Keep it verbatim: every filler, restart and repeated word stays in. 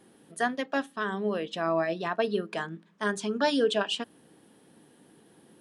真的不返回座位也不要緊，但請不要作出